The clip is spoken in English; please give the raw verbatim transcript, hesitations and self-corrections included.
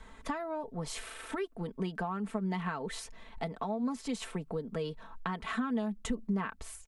Tara was frequently gone from the house, and almost as frequently Aunt Hannah took naps.